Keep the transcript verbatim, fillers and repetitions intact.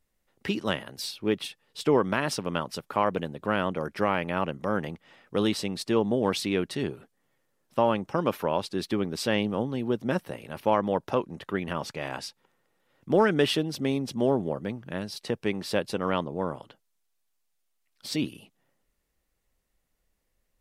Peatlands, which store massive amounts of carbon in the ground, are drying out and burning, releasing still more C O two. Thawing permafrost is doing the same, only with methane, a far more potent greenhouse gas. More emissions means more warming, as tipping sets in around the world. C.